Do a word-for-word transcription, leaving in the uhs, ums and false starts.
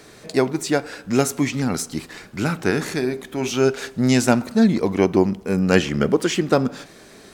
I audycja dla spóźnialskich, dla tych, którzy nie zamknęli ogrodu na zimę, bo coś im tam